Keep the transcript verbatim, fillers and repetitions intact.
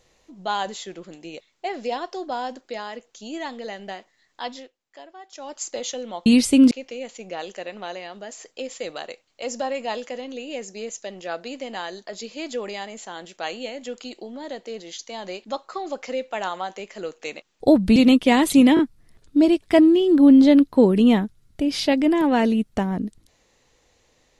ਬਾਅਦ ਸ਼ੁਰੂ ਹੁੰਦੀ ਹੈ। ਇਹ ਵਿਆਹ ਤੋਂ ਬਾਅਦ ਪਿਆਰ ਕੀ ਰੰਗ ਲੈਂਦਾ ਹੈ, ਅੱਜ ਕਰਵਾ ਚੌਥ ਸਪੈਸ਼ਲ ਮੌਕੇ ਤੇ ਅਸੀਂ ਗੱਲ ਕਰਨ ਵਾਲੇ ਹਾਂ ਬਸ ਇਸੇ ਬਾਰੇ। ਇਸ ਬਾਰੇ ਗੱਲ ਕਰਨ ਲਈ ਐਸ ਬੀ ਐਸ ਪੰਜਾਬੀ ਦੇ ਨਾਲ ਅਜਿਹੇ ਜੋੜਿਆਂ ਨੇ ਸਾਂਝ ਪਾਈ ਹੈ ਜੋ ਕਿ ਉਮਰ ਅਤੇ ਰਿਸ਼ਤਿਆਂ ਦੇ ਵੱਖੋ ਵੱਖਰੇ ਪੜਾਵਾਂ ਤੇ ਖਲੋਤੇ ਨੇ। ਉਹ ਬੀਜੀ ਨੇ ਕਿਹਾ ਸੀ ਨਾ, ਮੇਰੇ ਕੰਨੀ ਗੁੰਜਨ ਘੋੜੀਆਂ ਤੇ ਸ਼ਗਨਾਂ ਵਾਲੀ ਤਾਨ।